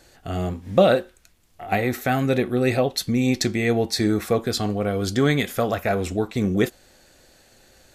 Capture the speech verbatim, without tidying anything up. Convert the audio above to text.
Um, but I found that it really helped me to be able to focus on what I was doing. It felt like I was working with